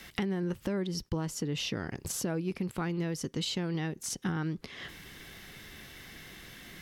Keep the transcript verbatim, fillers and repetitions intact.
And then the third is Blessed Assurance. So you can find those at the show notes. Um,